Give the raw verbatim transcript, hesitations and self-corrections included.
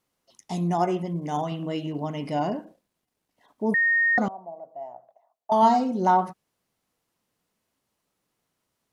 and not even knowing where you want to go? Well, that's what I'm all about. I love